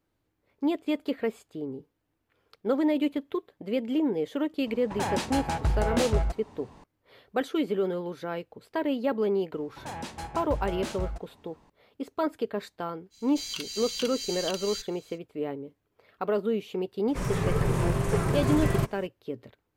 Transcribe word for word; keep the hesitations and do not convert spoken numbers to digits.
Нет редких растений. Но вы найдете тут две длинные широкие гряды космистых старомодных цветов, большую зеленую лужайку, старые яблони и груши, пару ореховых кустов, испанский каштан, низкий, но с широкими разросшимися ветвями, образующими тенистый шатик, и одинокий старый кедр.